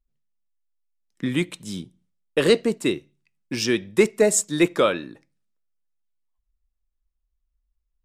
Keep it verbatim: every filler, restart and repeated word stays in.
Luc dit « Répétez, je déteste l'école ».